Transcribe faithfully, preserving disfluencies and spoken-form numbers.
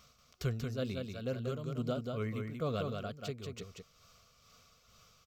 थंडी जाली जाल्यार गरम दुदांत हळदी पिठो घालून रातचें घेवचें.